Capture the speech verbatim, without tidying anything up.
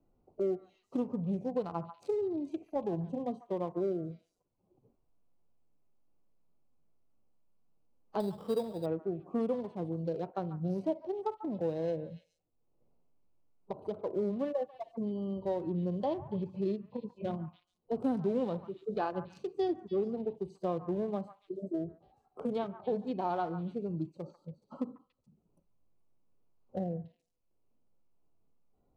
어, 그리고 그 미국은 아침 식사도 엄청 맛있더라고. 아니, 그런 거 말고, 그런 거 잘 모르는데, 약간 무쇠팬 같은 거에, 막 약간 오믈렛 같은 거 있는데, 거기 베이컨이랑, 어, 그냥 너무 맛있어. 거기 안에 치즈 들어있는 것도 진짜 너무 맛있고, 그냥 거기 나라 음식은 미쳤어. 어.